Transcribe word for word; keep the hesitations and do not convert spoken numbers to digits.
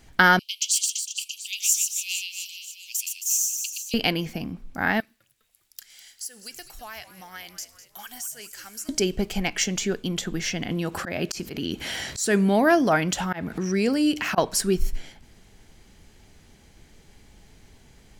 Um, anything, right? So with a quiet mind, honestly, comes a deeper connection to your intuition and your creativity. So more alone time really helps with